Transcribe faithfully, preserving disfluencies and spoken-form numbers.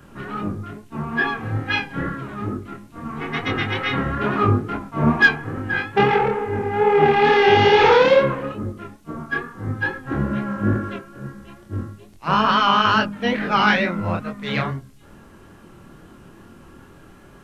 Отдыхаем, воду пьем.